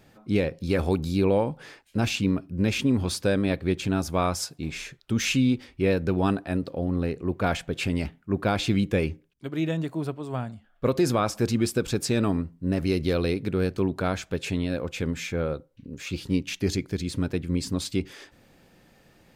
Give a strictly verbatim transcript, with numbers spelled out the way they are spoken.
je jeho dílo. Naším dnešním hostem, jak většina z vás již tuší, je the one and only Lukáš Pečeně. Lukáši, vítej. Dobrý den, děkuji za pozvání. Pro ty z vás, kteří byste přeci jenom nevěděli, kdo je to Lukáš Pečeně, o čemž všichni čtyři, kteří jsme teď v místnosti,